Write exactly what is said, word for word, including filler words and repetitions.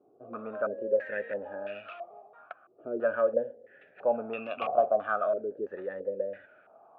mình miền cầm thì đôi sai cảnh hà hơi giang hơi đấy con mình miền đôi sai cảnh hà là đôi chia sẻ dài chẳng đây